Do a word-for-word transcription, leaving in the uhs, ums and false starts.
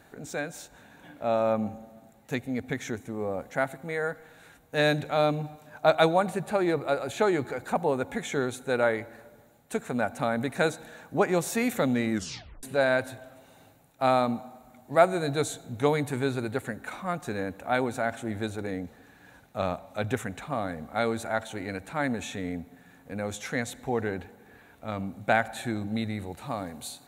certain sense, um, taking a picture through a traffic mirror. And um, I, I wanted to tell you, uh, show you a couple of the pictures that I took from that time, because what you'll see from these is that um, rather than just going to visit a different continent, I was actually visiting uh, a different time. I was actually in a time machine, and I was transported um, back to medieval times.